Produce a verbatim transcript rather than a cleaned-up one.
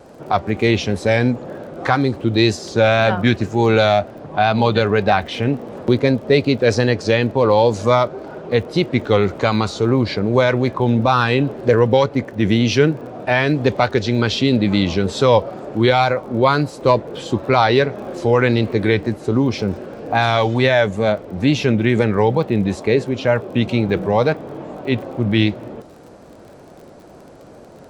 applications and coming to this uh, yeah. beautiful uh, uh, model reduction. We can take it as an example of uh, a typical CAMA solution where we combine the robotic division and the packaging machine division. So we are one-stop supplier for an integrated solution. Uh, we have uh, vision-driven robot in this case, which are picking the product. It could be